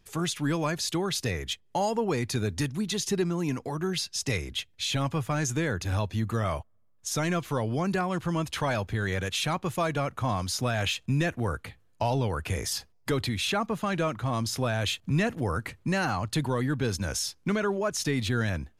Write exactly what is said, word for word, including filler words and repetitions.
first real-life store stage, all the way to the did we just hit a million orders stage. Shopify's there to help you grow. Sign up for a one dollar per month trial period at shopify.com slash network, all lowercase. Go to shopify.com slash network now to grow your business, no matter what stage you're in.